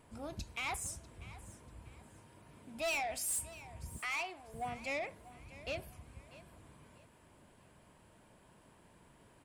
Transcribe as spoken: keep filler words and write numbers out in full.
good as theirs. I wonder if